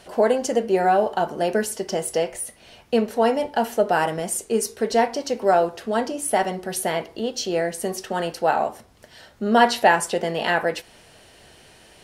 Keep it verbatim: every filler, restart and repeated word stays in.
According to the Bureau of Labor Statistics, employment of phlebotomists is projected to grow twenty-seven percent each year since twenty twelve, much faster than the average.